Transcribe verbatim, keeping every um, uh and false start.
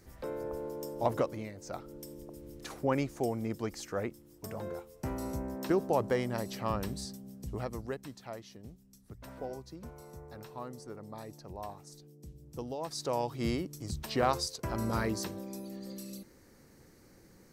I've got the answer. twenty-four Niblick Street, Wodonga. Built by B and H Homes, who have a reputation for quality and homes that are made to last. The lifestyle here is just amazing.